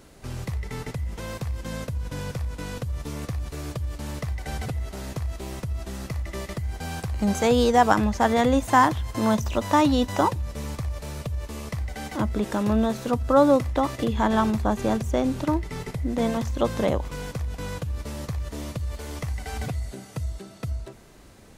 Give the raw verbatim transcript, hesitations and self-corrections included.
Enseguida vamos a realizar nuestro tallito. Aplicamos nuestro producto y jalamos hacia el centro de nuestro trébol.